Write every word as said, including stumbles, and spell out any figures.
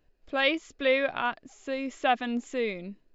Place Blue at C seven soon.